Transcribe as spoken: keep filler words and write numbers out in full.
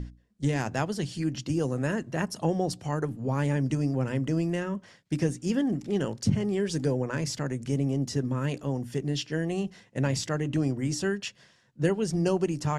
Yeah, that was a huge deal. And that that's almost part of why I'm doing what I'm doing now. Because even, you know, ten years ago when I started getting into my own fitness journey and I started doing research, there was nobody talking